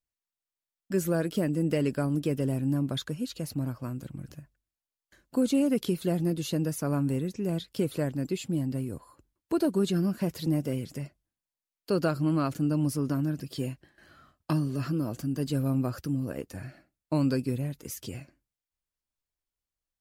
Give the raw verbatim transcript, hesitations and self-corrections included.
Qızları kəndin dəliqanlı gədələrindən başqa heç kəs maraqlandırmırdı. Qocaya da keyflərinə düşəndə salam verirdilər, keyflərinə düşməyəndə yox. Bu da qocanın xətrinə dəyirdi. Dodağının altında mızıldanırdı ki, Allahın altında cavan vaxtım olaydı. Onda görərdiniz ki...